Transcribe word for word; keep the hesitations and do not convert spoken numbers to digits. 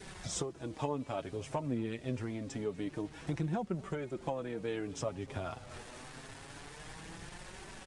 soot and pollen particles from the air entering into your vehicle and can help improve the quality of air inside your car.